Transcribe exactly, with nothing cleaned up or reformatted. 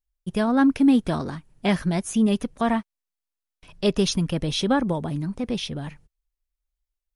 Ите алам кім әйте ала? Әхмәт, син әйтеп қара. Әтештің кәпеші бар, бабайның тәпеші бар.